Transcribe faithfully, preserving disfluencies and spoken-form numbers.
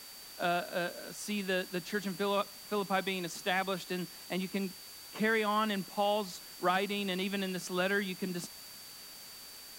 uh, uh, see the, the church in Philippi being established, and, and you can carry on in Paul's writing, and even in this letter, you can just